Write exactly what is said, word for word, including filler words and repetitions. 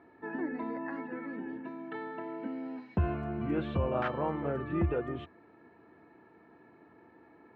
یه سال حرام مرجی دادوش